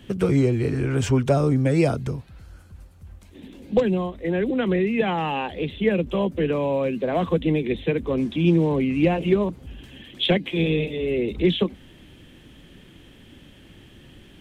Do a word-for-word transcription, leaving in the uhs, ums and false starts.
y el, el resultado inmediato. Bueno, en alguna medida es cierto, pero el trabajo tiene que ser continuo y diario, ya que eso